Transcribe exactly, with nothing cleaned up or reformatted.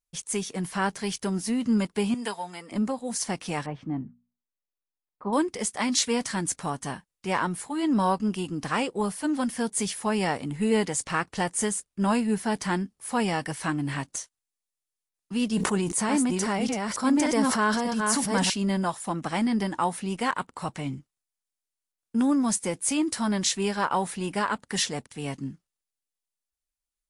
sich in Fahrtrichtung Süden mit Behinderungen im Berufsverkehr rechnen. Grund ist ein Schwertransporter, der am frühen Morgen gegen drei Uhr fünfundvierzig Feuer in Höhe des Parkplatzes Neuhöfer-Tann Feuer gefangen hat. Wie die Polizei mitteilt, konnte der Fahrer die Zugmaschine noch vom brennenden Auflieger abkoppeln. Nun muss der zehn Tonnen schwere Auflieger abgeschleppt werden.